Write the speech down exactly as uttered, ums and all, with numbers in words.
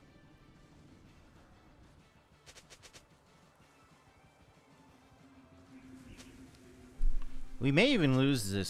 We may even lose this